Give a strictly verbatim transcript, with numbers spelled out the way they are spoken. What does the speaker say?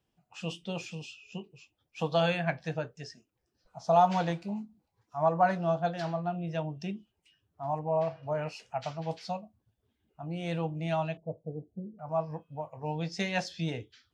সুস্থ সোজা হয়ে হাঁটতে পারতেছি। আসসালামু আলাইকুম। আমার বাড়ি নোয়াখালী, আমার নাম নিজামুদ্দিন, আমার বয়স আটান্ন বছর। আমি এই রোগ নিয়ে অনেক কষ্ট করছি। আমার রোগ হয়েছে এসপিএ।